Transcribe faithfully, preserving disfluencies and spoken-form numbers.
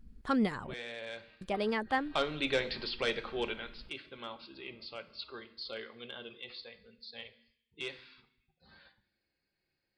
Come now. We're getting at them. Only going to display the coordinates if the mouse is inside the screen. So I'm going to add an if statement saying if